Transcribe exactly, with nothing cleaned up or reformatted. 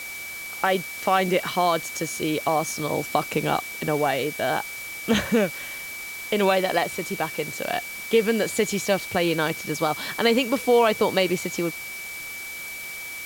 I find it hard to see Arsenal fucking up in a way that in a way that lets City back into it, given that City still have to play United as well. And I think before I thought maybe City would